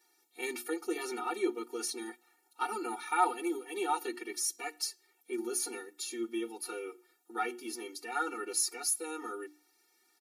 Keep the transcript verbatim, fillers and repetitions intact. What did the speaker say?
And frankly, as an audiobook listener, I don't know how any any author could expect a listener to be able to write these names down or discuss them or